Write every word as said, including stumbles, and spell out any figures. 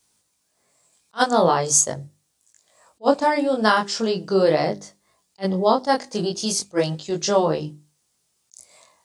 Analyze them. What are you naturally good at, and what activities bring you joy?